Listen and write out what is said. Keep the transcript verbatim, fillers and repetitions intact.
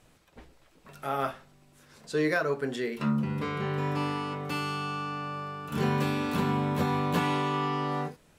Uh, so you got open G.